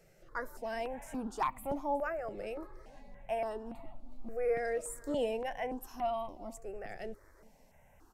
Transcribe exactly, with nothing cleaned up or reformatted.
are flying to Jackson Hole, Wyoming, and we're skiing until we're skiing there. And